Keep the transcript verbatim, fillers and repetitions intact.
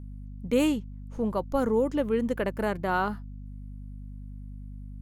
டேய், உங்கப்பா ரோட்ல விழுந்து கிடக்கறார்டா.